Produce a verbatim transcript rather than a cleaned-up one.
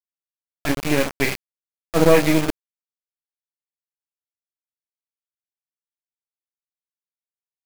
and clear way. Otherwise, you will